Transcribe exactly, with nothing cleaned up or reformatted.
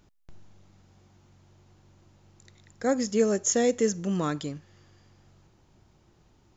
как сделать сайт из бумаги